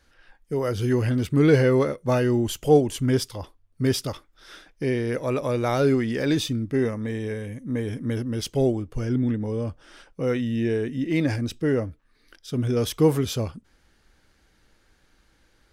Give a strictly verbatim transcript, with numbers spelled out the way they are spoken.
Jo, altså Johannes Møllehave var jo sprogets mestre, mester, øh, og, og legede jo i alle sine bøger med, med, med, med sproget på alle mulige måder. Og i, i en af hans bøger, som hedder Skuffelser,